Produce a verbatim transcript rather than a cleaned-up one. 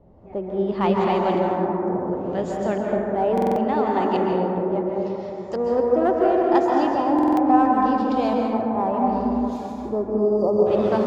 लगी hi fi वाली, बस थोड़ा सरप्राइज हुई ना बना के लिए हो गया। तो चलो फिर असली टाइम गिफ्ट टाइम जो कि अब